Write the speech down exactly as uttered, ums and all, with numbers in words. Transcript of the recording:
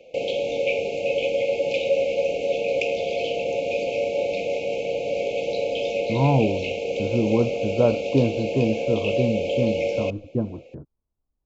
然后就是我只在电视、电视和电影、电影上见过钱。